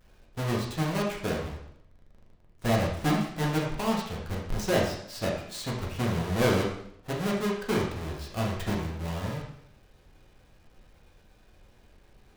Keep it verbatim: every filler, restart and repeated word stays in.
There was too much building. That a thief and impostor could possess such superhuman nerve had never occurred to his untutored mind.